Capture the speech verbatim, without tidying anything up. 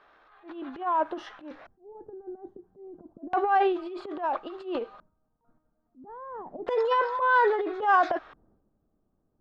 Ребятушки, вот она наша тыковка. Давай, иди сюда, иди. Да, это не обман, ребята.